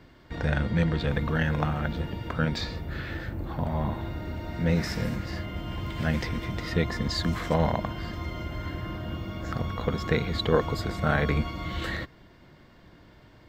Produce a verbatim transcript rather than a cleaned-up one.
The members of the Grand Lodge at Prince Hall Masons, nineteen fifty-six in Sioux Falls, South Dakota State Historical Society.